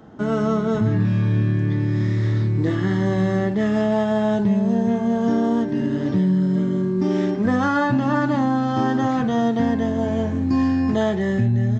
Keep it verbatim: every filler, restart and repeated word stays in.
Na na na na na na na na na na.